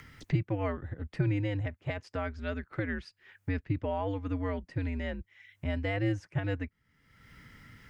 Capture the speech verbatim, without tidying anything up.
People are tuning in, have cats, dogs, and other critters. We have people all over the world tuning in. And that is kind of the